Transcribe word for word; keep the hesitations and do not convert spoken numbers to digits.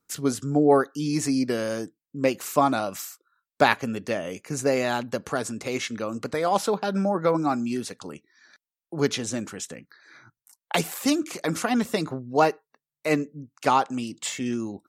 was more easy to make fun of back in the day because they had the presentation going, but they also had more going on musically, which is interesting. I think I'm trying to think what and got me to